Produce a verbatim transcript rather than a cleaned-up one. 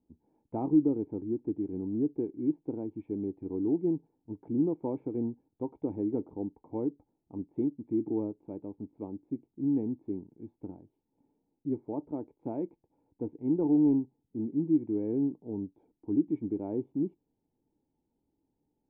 Darüber referierte die renommierte österreichische Meteorologin und Klimaforscherin Doktor Helga Kromp-Kolb am zehnten Februar zweitausendzwanzig in Nenzing, Österreich. Ihr Vortrag zeigt, dass Änderungen im individuellen und politischen Bereich nicht